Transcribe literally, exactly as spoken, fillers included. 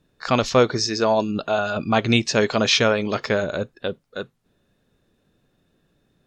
kind of focuses on uh, Magneto kind of showing like a, a, a